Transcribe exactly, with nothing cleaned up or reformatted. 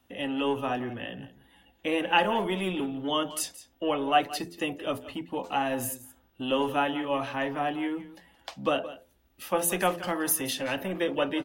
and low-value men. And I don't really want or like to think of people as low value or high value, but for the sake of conversation, I think that what they